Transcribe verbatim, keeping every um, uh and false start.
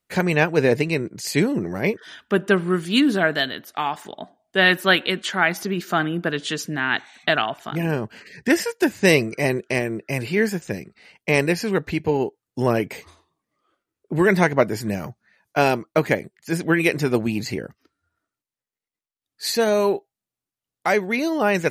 coming out with it, I think, in soon, right? But the reviews are that it's awful. That it's like it tries to be funny, but it's just not at all funny. You know, this is the thing, and and and here's the thing, and this is where people like. We're going to talk about this now. Um, okay, this, we're going to get into the weeds here. So, I realize that